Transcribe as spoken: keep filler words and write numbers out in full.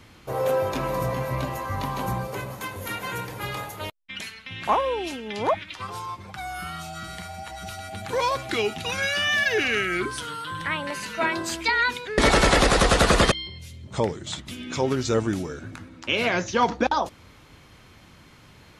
Bronco, please! I'm a scrunched up. Colors. Colors everywhere. Here's your belt.